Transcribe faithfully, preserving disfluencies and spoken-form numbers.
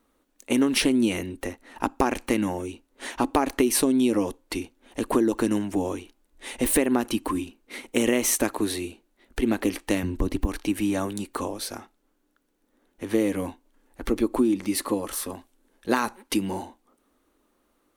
E non c'è niente, a parte noi, a parte i sogni rotti e quello che non vuoi. E fermati qui, e resta così, prima che il tempo ti porti via ogni cosa. È vero, è proprio qui il discorso, l'attimo.